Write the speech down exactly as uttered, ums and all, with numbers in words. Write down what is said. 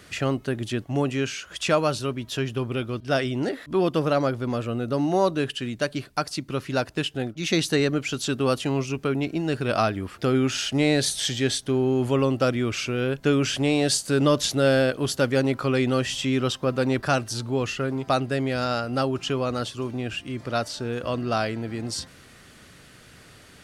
Świątek, gdzie młodzież chciała zrobić coś dobrego dla innych. Było to w ramach Wymarzony Dom Młodych, czyli takich akcji profilaktycznych. Dzisiaj stajemy przed sytuacją już zupełnie innych realiów. To już nie jest trzydziestu wolontariuszy, to już nie jest nocne ustawianie kolejności, rozkładanie kart zgłoszeń. Pandemia nauczyła nas również i pracy online, więc